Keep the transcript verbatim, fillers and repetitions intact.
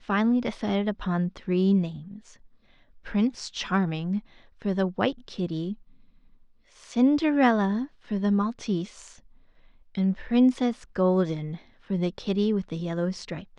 finally decided upon three names: Prince Charming for the white kitty, Cinderella for the Maltese, and Princess Golden for the kitty with the yellow stripes.